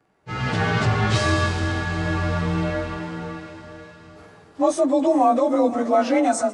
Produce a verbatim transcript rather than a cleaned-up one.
Способ Думу одобрил предложение